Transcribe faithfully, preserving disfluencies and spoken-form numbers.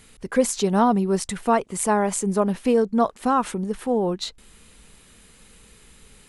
The Christian army was to fight the Saracens on a field not far from the forge.